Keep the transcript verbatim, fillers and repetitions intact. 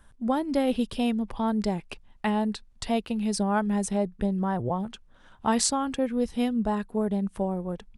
One day he came upon deck, and, taking his arm as had been my wont, I sauntered with him backward and forward.